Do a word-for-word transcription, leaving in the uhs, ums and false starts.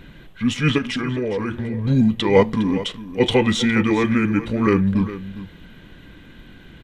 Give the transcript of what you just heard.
Je suis actuellement avec mon bout thérapeute, en train d'essayer de régler mes problèmes de...